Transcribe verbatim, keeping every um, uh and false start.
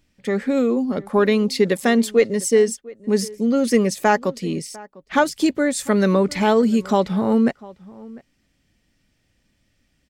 who, according to defense witnesses, was losing his faculties. Housekeepers from the motel he called home